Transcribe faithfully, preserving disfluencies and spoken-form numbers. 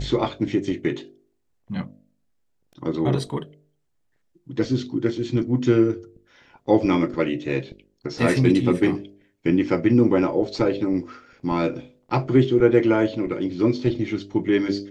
zu achtundvierzig Bit. Ja. Also, alles gut. Das ist gut, das ist eine gute Aufnahmequalität. Das heißt, wenn die, Verbind- ja. wenn die Verbindung bei einer Aufzeichnung mal abbricht oder dergleichen oder irgendwie sonst technisches Problem ist,